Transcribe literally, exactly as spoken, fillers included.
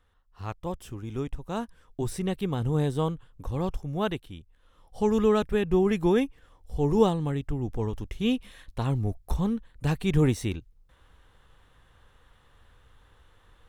হাতত ছুৰী লৈ থকা অচিনাকি মানুহ এজন ঘৰত সোমোৱা দেখি সৰু ল'ৰাটোৱে দৌৰি গৈ সৰু আলমাৰীটোৰ ওপৰত উঠি তাৰ মুখখন ঢাকি ধৰিছিল।